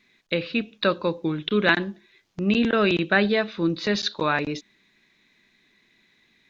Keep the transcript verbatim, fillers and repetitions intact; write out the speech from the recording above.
Egiptoko kulturan Nilo ibaia funtsezkoa izan da.